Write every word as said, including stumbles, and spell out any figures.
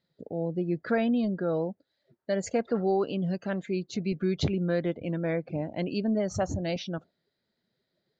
or the Ukrainian girl that escaped the war in her country to be brutally murdered in America, and even the assassination of